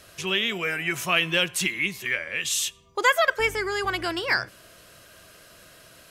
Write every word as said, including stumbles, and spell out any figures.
Usually where you find their teeth, yes. Well, that's not a place I really want to go near.